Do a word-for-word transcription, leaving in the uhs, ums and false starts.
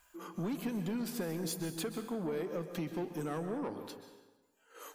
We can do things the typical way of people in our world.